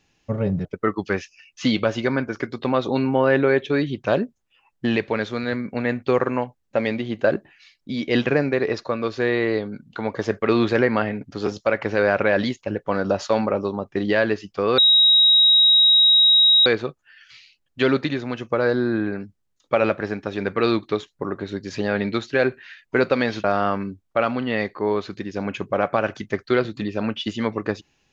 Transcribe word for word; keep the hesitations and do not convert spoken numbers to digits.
No Horrendo. te preocupes. Sí, básicamente es que tú tomas un modelo hecho digital, le pones un, en- un entorno también digital y el render es cuando se, como que se produce la imagen. Entonces, para que se vea realista, le pones las sombras, los materiales y todo eso. Yo lo utilizo mucho para el, para la presentación de productos, por lo que soy diseñador industrial, pero también se usa, um, para muñecos, se utiliza mucho para, para arquitectura, se utiliza muchísimo porque así